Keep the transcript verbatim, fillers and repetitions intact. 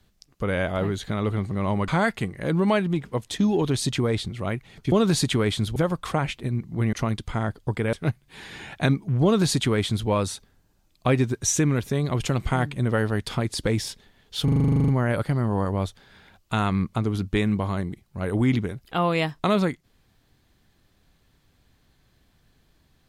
But uh, I was kind of looking at them going, oh my, parking. It reminded me of two other situations, right? One of the situations, we've ever crashed in when you're trying to park or get out. And um, one of the situations was, I did a similar thing. I was trying to park in a very, very tight space somewhere out. I can't remember where it was. Um, and there was a bin behind me, right? A wheelie bin. Oh, yeah. And I was like,